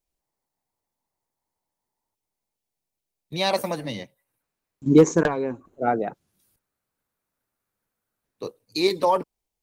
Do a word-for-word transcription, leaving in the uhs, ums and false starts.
नहीं आ रहा समझ में ये? यस सर, आ गया आ गया। तो ए डॉट